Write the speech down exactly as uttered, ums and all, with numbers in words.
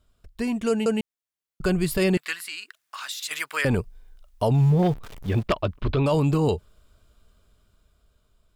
అద్దె ఇంట్లోనే కనిపిస్తాయని తెలిసి ఆశ్చర్యపోయాను. అమ్మో! ఎంత అద్భుతంగా ఉందో.